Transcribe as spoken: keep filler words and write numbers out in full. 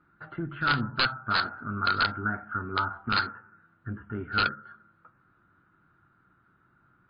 Two giant bug bites on my right leg from last night, and they hurt.